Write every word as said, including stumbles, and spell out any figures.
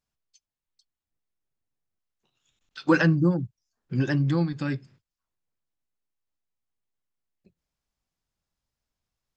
والاندومي، من الاندومي طيب.